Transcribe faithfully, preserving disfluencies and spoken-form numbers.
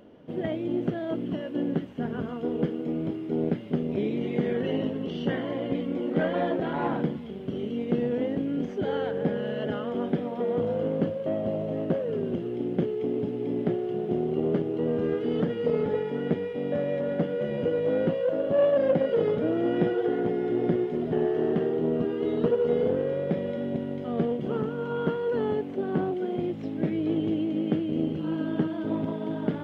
Place of heavenly sound here in Shangri-La, here inside our heart. Oh, while it's always free,